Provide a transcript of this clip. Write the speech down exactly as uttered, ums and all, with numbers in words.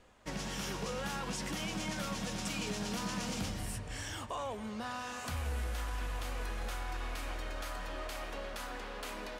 Well, I was clinging on for dear life. Oh my.